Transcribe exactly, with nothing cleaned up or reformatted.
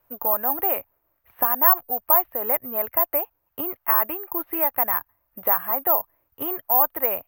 ᱜᱚᱱᱚᱝ ᱨᱮ ᱥᱟᱱᱟᱢ ᱩᱯᱟᱹᱭ ᱥᱮᱞᱮᱫ ᱧᱮᱞ ᱠᱟᱛᱮ ᱤᱧ ᱟᱹᱰᱤᱧ ᱠᱩᱥᱤ ᱟᱠᱟᱱᱟ, ᱡᱟᱦᱟᱸᱭ ᱫᱚ ᱤᱧ ᱚᱛ ᱨᱮ